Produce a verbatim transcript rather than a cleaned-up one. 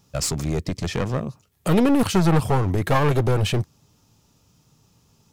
הסובייטית לשעבר? אני מניח שזה נכון, בעיקר לגבי אנשים